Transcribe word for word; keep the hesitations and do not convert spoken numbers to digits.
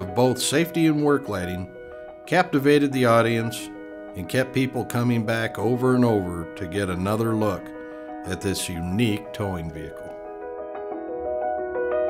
of both safety and work lighting captivated the audience and kept people coming back over and over to get another look at this unique towing vehicle.